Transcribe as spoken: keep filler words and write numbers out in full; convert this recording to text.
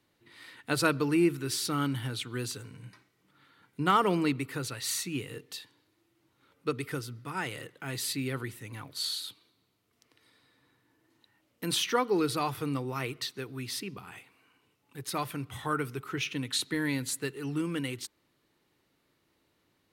as I believe the sun has risen, not only because I see it, but because by it I see everything else. And struggle is often the light that we see by. It's often part of the Christian experience that illuminates